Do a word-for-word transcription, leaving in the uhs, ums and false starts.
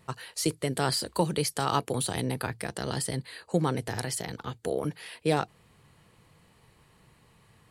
sitten taas kohdistaa apunsa ennen kaikkea tällaiseen humanitaariseen apuun. Ja